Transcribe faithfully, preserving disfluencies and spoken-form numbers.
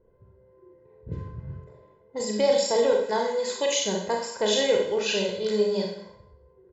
сбер салют нам не скучно так скажи уже или нет